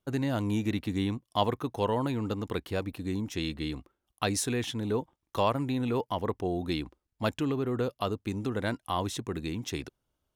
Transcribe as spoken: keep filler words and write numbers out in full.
അതിനെ അംഗീകരിക്കുകയും അവർക്ക് കൊറോണയുണ്ടെന്ന് പ്രഖ്യാപിക്കുകയും ചെയ്യുകയും ഐസൊലേഷനിലോ ക്വാറന്റീനിലോ അവർ പോവുകയും മറ്റുള്ളവരോട് അത് പിന്തുടരാൻ ആവശ്യപ്പെടുകയും ചെയ്തു.